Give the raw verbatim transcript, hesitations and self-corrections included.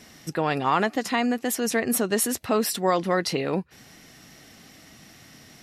going on at the time that this was written. So this is post World War Two.